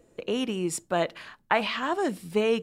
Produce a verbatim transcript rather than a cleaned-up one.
eighties, but I have a vague